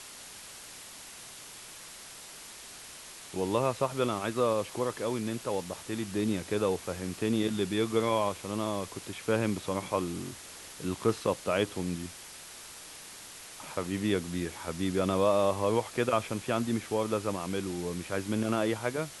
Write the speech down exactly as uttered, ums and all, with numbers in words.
والله يا صاحبي انا عايز اشكرك قوي ان انت وضحت لي الدنيا كده وفهمتني ايه اللي بيجرى، عشان انا كنتش فاهم بصراحة ال- القصة بتاعتهم دي. حبيبي يا كبير، حبيبي انا بقى هروح كده عشان في عندي مشوار لازم اعمله، مش عايز مني انا اي حاجة.